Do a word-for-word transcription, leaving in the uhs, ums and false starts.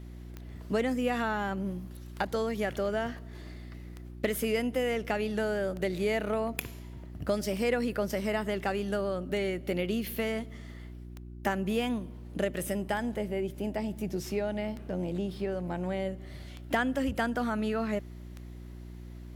Buenos días a, a todos y a todas. Presidente del Cabildo del Hierro, consejeros y consejeras del Cabildo de Tenerife, también representantes de distintas instituciones, don Eligio, don Manuel, tantos y tantos amigos.